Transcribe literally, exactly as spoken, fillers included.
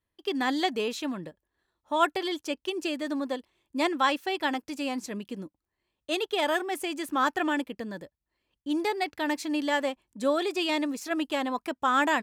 എനിക്ക് നല്ല ദേഷ്യമുണ്ട്! ഹോട്ടലിൽ ചെക്ക് ഇൻ ചെയ്തതു മുതൽ ഞാൻ വൈഫൈ കണക്ട് ചെയ്യാൻ ശ്രമിക്കുന്നു, എനിക്ക് എറർ മെസ്സേജസ് മാത്രമാണ് കിട്ടുന്നത്. ഇന്റർനെറ്റ് കണക്ഷൻ ഇല്ലാതെ ജോലി ചെയ്യാനും വിശ്രമിക്കാനും ഒക്കെ പാടാണ്.